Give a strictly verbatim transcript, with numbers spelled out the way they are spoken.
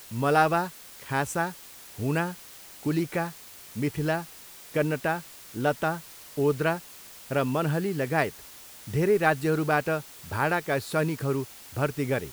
मलावा, खासा, हुना, कुलिका, मिथिला, कन्नटा, लता, ओद्रा र मनहली लगायत धेरै राज्यहरूबाट भाडाका सैनिकहरू भर्ती गरे।